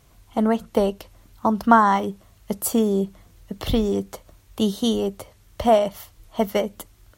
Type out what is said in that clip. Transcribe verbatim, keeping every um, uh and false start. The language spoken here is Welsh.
enwedig, ond mae, y tu, y pryd, dihud, peth, hefyd.